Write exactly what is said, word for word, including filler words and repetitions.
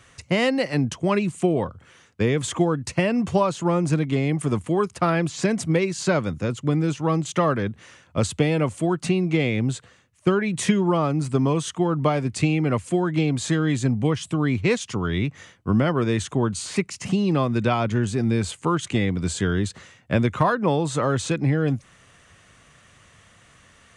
ten and twenty-four. They have scored ten plus runs in a game for the fourth time since May seventh. That's when this run started. A span of fourteen games, thirty-two runs, the most scored by the team in a four-game series in Busch three history. Remember, they scored sixteen on the Dodgers in this first game of the series. And the Cardinals are sitting here in